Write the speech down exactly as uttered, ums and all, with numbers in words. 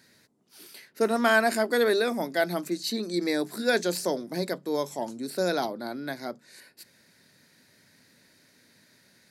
ส่วนถัดมานะครับก็จะเป็นเรื่องของการทำ phishing อีเมลเพื่อจะส่งไปให้กับตัวของ user เหล่านั้นนะครับ